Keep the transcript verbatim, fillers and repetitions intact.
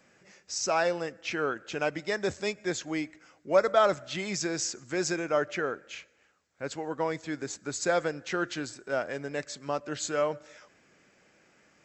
silent church. And I began to think this week, what about if Jesus visited our church? That's what we're going through, this, the seven churches uh, in the next month or so.